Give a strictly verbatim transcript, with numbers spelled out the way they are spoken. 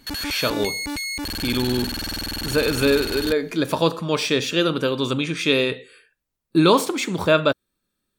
פשרות. כאילו, זה, זה לפחות כמו ששריידר מתאר אותו, זה מישהו שלא סתם שהוא מחויב